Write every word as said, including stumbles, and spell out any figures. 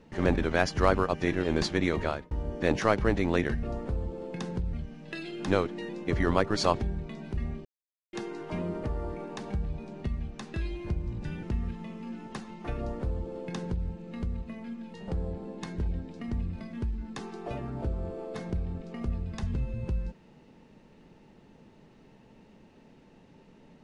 Recommended Avast driver updater in this video guide, then try printing later. Note, if your Microsoft